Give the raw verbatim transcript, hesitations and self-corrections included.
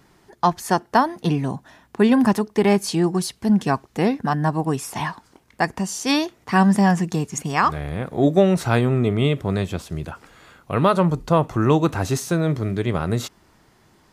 없었던 일로 볼륨 가족들의 지우고 싶은 기억들 만나보고 있어요. 낙타씨, 다음 사연 소개해주세요. 네, 오공사육 님이 보내주셨습니다. 얼마 전부터 블로그 다시 쓰는 분들이 많으시